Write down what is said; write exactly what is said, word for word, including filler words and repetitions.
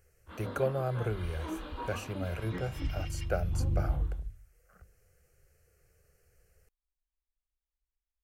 Digon o amrywiaeth, felly mae rhywbeth at dant bawb.